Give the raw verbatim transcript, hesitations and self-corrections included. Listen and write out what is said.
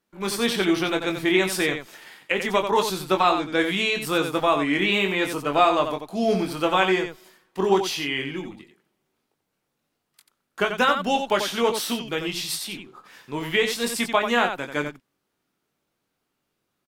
Мы слышали уже на конференции, эти вопросы задавал и Давид, задавал Иеремия, задавал Аввакум, и задавали прочие люди. Когда Бог пошлет суд на нечестивых? Ну, в вечности понятно, как